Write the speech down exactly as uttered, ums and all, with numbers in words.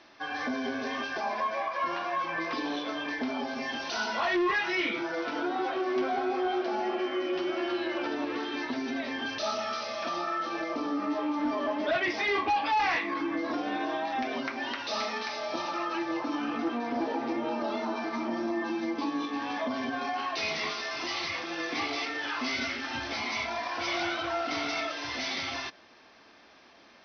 Are you ready? Let me see you pop back!